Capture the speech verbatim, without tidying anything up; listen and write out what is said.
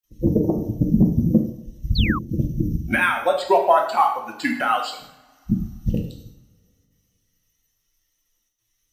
Now, let's go up on top of the two thousand.